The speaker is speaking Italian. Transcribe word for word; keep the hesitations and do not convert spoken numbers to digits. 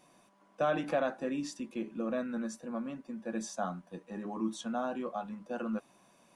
Tali caratteristiche lo rendono estremamente interessante e rivoluzionario all'interno del